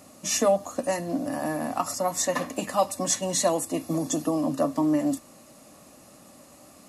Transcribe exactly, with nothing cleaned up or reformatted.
shock. En uh, achteraf zeg ik, ik had misschien zelf dit moeten doen op dat moment.